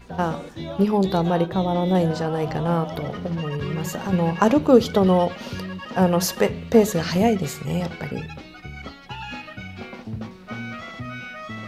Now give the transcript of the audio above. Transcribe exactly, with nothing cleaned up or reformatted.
が日本とあまり変わらないんじゃないかなと思います。あの歩く人の、あのスペペースが速いですね、やっぱり。